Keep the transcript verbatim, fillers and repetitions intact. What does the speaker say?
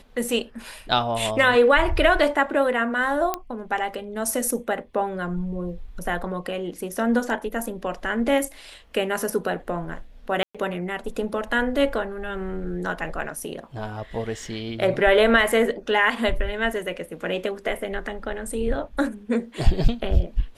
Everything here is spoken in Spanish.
Sí. No, Oh, igual creo que está programado como para que no se superpongan muy, o sea, como que el- si son dos artistas importantes, que no se superpongan. Por ahí ponen un artista importante con uno mm, no tan conocido. ah, El pobrecillo. problema es, es- claro, el problema es ese que si por ahí te gusta ese no tan conocido, eh,